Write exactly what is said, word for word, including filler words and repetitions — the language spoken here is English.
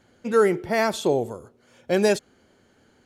during Passover. And this